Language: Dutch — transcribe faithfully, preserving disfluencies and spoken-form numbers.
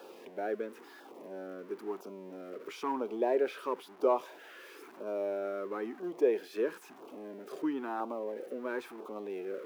bij bent. Uh, dit wordt een uh, persoonlijk leiderschapsdag uh, waar je u tegen zegt. Uh, met goede namen waar je onwijs veel kan leren.